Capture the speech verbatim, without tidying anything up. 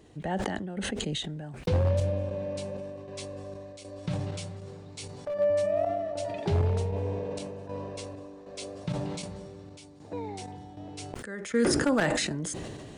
Bat that notification bell. Gertrude's Collections.